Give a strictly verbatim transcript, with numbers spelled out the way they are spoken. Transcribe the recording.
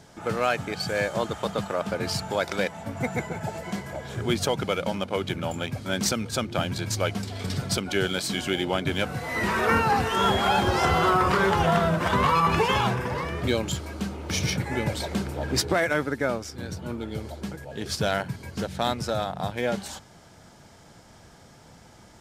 The right is uh, all the photographer is quite wet. We talk about it on the podium normally, and then some sometimes it's like some journalist who's really winding you up. Girls. Girls. You spray it over the girls? Yes, on the girls. If the, the fans are, are here,